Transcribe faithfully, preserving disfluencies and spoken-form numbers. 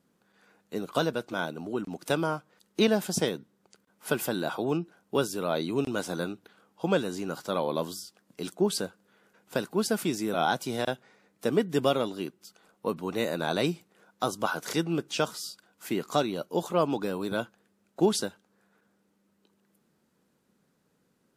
انقلبت مع نمو المجتمع إلى فساد، فالفلاحون والزراعيون مثلا هم الذين اخترعوا لفظ الكوسة، فالكوسة في زراعتها تمد بر الغيط، وبناء عليه أصبحت خدمة شخص في قرية أخرى مجاورة كوسة.